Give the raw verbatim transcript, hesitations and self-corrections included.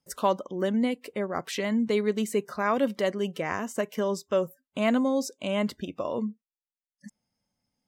It's called limnic eruption. They release a cloud of deadly gas that kills both animals and people.